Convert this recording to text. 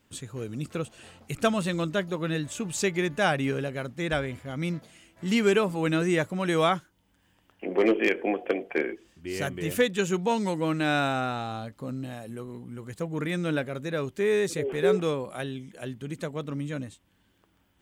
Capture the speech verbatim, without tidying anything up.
Consejo de Ministros. Estamos en contacto con el subsecretario de la cartera, Benjamín Liberov. Buenos días, ¿cómo le va? Buenos días, ¿cómo están ustedes? Bien, satisfecho, bien. Supongo, con, uh, con uh, lo, lo que está ocurriendo en la cartera de ustedes, esperando al, al turista cuatro millones.